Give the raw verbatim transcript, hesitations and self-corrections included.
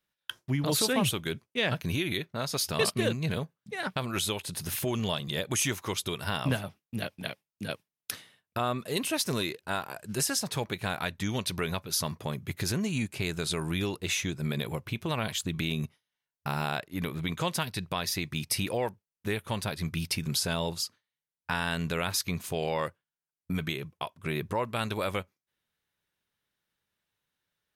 We will oh, so see. So far, so good. Yeah. I can hear you. That's a start. It's I mean, good. You know, yeah. I haven't resorted to the phone line yet, which you, of course, don't have. No, no, no, no. Um, interestingly, uh, this is a topic I, I do want to bring up at some point, because in the U K, there's a real issue at the minute where people are actually being, uh, you know, they've been contacted by, say, B T, or they're contacting B T themselves, and they're asking for maybe upgraded broadband or whatever.